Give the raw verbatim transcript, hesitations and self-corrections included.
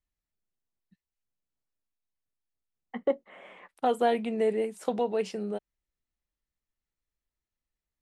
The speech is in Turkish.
Pazar günleri soba başında.